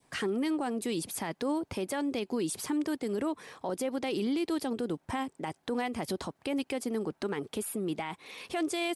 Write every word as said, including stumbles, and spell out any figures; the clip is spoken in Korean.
강릉, 광주 이십사 도, 대전, 대구 이십삼 도 등으로 어제보다 일, 이 도 정도 높아 낮 동안 다소 덥게 느껴지는 곳도 많겠습니다. 현재